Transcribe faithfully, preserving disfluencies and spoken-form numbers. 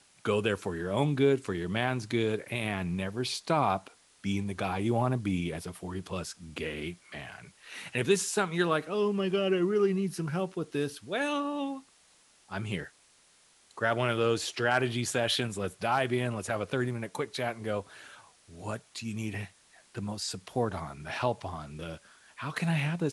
Go there for your own good, for your man's good, and never stop being the guy you want to be as a forty plus gay man. And if this is something you're like, oh my God, I really need some help with this. Well, I'm here. Grab one of those strategy sessions. Let's dive in. Let's have a thirty minute quick chat and go, what do you need the most support on, the help on, the, how can I have this